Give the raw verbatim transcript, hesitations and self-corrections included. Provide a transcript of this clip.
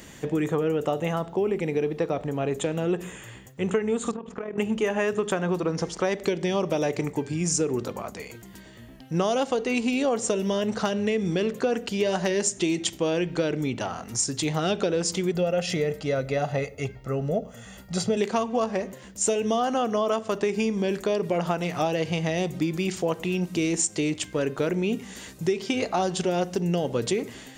पूरी खबर बताते हैं आपको, लेकिन अगर अभी तक आपने हमारे चैनल इन्फो न्यूज़ को सब्सक्राइब नहीं किया है तो चैनल को तुरंत सब्सक्राइब कर दें और बेल आइकन को भी ज़रूर दबा दें। नोरा फतेही और सलमान खान ने मिलकर किया है स्टेज पर गर्मी डांस। जी हाँ, कलर्स टीवी द्वारा शेयर किया गया है एक प्रोमो जिसमें लिखा हुआ है, सलमान और नोरा फतेही मिलकर बढ़ाने आ रहे हैं बीबी फोर्टीन के स्टेज पर गर्मी। देखिए आज रात नौ बजे।